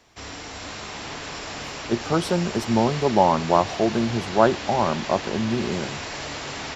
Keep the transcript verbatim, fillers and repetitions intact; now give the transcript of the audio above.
A person is mowing the lawn while holding his right arm up in the air.